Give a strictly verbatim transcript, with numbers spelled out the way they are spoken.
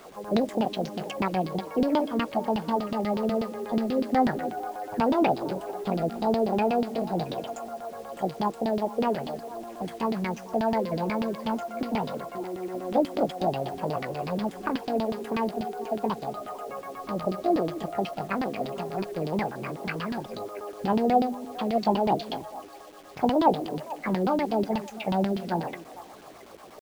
and continues to push the boundaries of what's real about biology, regulated and regenerated. Communities are the motivators for the world.